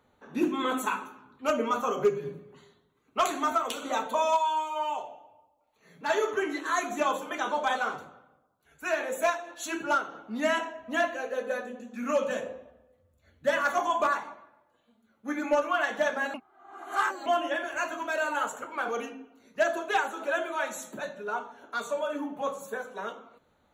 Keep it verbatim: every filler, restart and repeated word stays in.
This matter, not the matter of baby. Not the matter of baby at all. Now you bring the idea of to make a go buy land. Say they say sheep land near near the, the, the, the, the road there. Then I can go buy. With the money when I get, man. Money, I have to go buy that land and strip my body. Then today I said, okay, let me go inspect the land. And somebody who bought his first land